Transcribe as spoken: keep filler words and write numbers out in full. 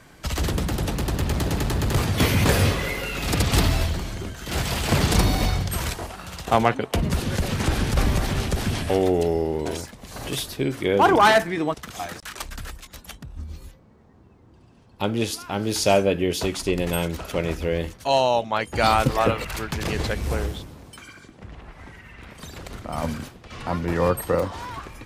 Oh, mark it. Oh, just too good. Why do I have to be the one? I'm just, I'm just sad that you're sixteen and I'm twenty-three. Oh my God, a lot of Virginia Tech players. Um, I'm New York, bro.